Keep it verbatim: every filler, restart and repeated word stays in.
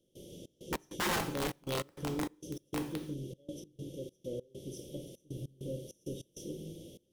existierte vom neunzehnhundertzwölf bis achtzehnhundertsechzehn.